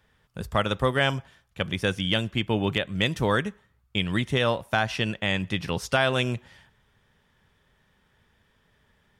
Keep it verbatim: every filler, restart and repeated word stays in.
As part of the program, the company says the young people will get mentored in retail, fashion, and digital styling.